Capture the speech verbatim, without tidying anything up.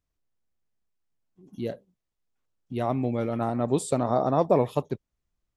يا يا عم وماله، انا انا بص، انا ه- انا هفضل على الخط